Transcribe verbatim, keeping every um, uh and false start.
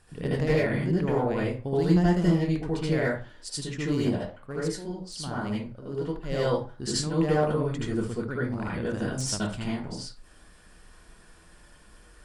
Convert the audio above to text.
And there, in the doorway, holding back the heavy portiere, stood Juliet, graceful, smiling, a little pale, this no doubt owing to the flickering light of the unsnuffed candles.